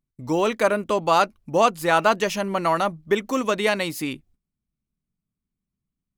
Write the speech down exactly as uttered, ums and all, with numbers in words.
ਗੋਲ ਕਰਨ ਤੋਂ ਬਾਅਦ ਬਹੁਤ ਜ਼ਿਆਦਾ ਜਸ਼ਨ ਮਨਾਉਣਾ ਬਿਲਕੁਲ ਵਧੀਆ ਨਹੀਂ ਸੀ।